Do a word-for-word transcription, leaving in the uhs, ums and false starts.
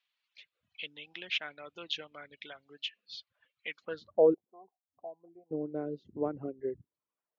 In English and other Germanic languages, it was also commonly known as one hundred.